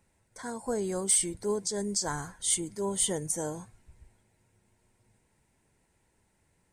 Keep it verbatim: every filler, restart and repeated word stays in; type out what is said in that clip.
它会有许多挣扎，许多选择